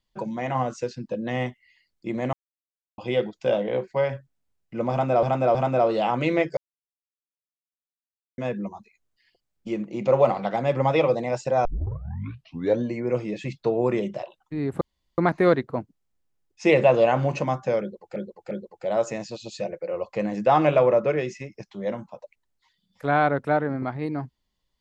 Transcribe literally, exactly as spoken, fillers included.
con menos acceso a internet y menos tecnología que usted. Aquello fue lo más grande, la más grande, la más grande de la vida. A mí me me diplomática. Y, y, pero bueno, en la academia diplomática lo que tenía que hacer era estudiar libros y eso, historia y tal. Sí, fue, fue más teórico. Sí, exacto, era mucho más teórico, porque, porque, porque era de ciencias sociales, pero los que necesitaban el laboratorio ahí sí estuvieron fatal. Claro, claro, me imagino.